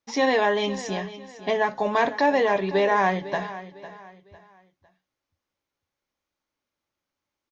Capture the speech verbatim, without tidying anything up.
Provincia de Valencia, en la comarca de la Ribera Alta.